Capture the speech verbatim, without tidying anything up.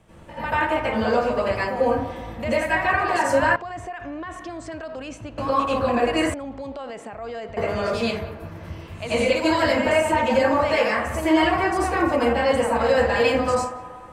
Parque Tecnológico de Cancún destacaron que la ciudad puede ser más que un centro turístico y convertirse en un punto de desarrollo de tecnología. El directivo de la empresa, Guillermo Ortega, señaló que buscan fomentar el desarrollo de talentos